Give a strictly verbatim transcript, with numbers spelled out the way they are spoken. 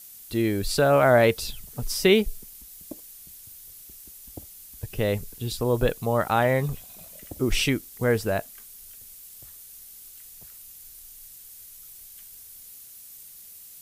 do. So, alright, let's see. Okay, just a little bit more iron. Ooh, shoot, where's that?